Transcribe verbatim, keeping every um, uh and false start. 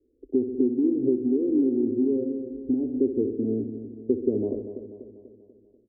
گفتگو هدیه نوروزی مشت چشمه به شما.